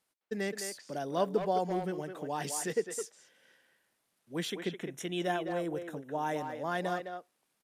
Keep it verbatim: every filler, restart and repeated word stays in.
the Knicks, but I love the ball movement when Kawhi sits. Wish it could continue that way with Kawhi in the lineup.